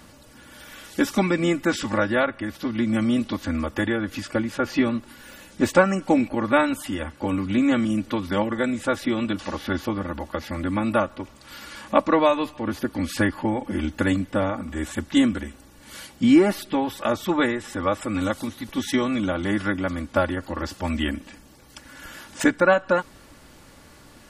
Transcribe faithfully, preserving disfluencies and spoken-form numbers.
Es conveniente subrayar que estos lineamientos en materia de fiscalización están en concordancia con los lineamientos de organización del proceso de revocación de mandato aprobados por este Consejo el treinta de septiembre. Y estos, a su vez, se basan en la Constitución y la ley reglamentaria correspondiente. Se trata